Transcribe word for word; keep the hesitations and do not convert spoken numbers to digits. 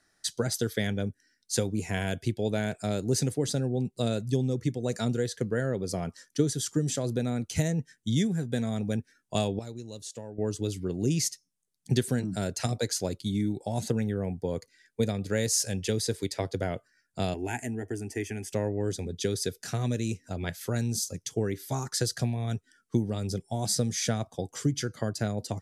express their fandom. So we had people that uh, listen to Force Center. Will uh, you'll know people like Andres Cabrera was on. Joseph Scrimshaw's been on. Ken, you have been on when uh, Why We Love Star Wars was released. Different uh, topics like you authoring your own book. With Andres and Joseph, we talked about uh, Latin representation in Star Wars, and with Joseph, comedy. Uh, my friends like Tori Fox has come on, who runs an awesome shop called Creature Cartel, talking